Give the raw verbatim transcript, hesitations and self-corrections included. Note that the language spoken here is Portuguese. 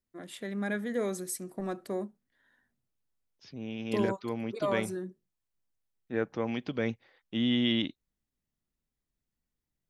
Eu acho ele maravilhoso, assim, como ator. Sim, ele Tô, tô atua muito bem. curiosa. Ele atua muito bem. E